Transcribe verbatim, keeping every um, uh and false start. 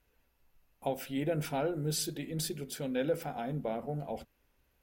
Auf jeden Fall müsste die institutionelle Vereinbarung auch